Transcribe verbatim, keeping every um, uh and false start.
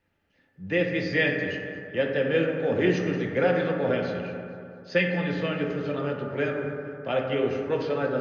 deficientes e até mesmo com riscos de graves ocorrências, sem condições de funcionamento pleno para que os profissionais da